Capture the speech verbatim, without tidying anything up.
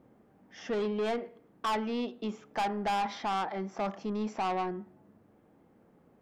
Shui Lian, Ali Iskandar Shah and Surtini Sarwan.